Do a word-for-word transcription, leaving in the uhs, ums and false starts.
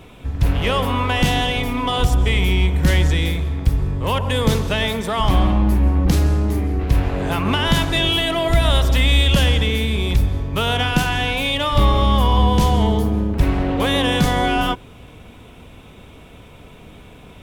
Yo, man, he must be crazy or doing things wrong. I might be a little rusty, lady, but I ain't old. Whenever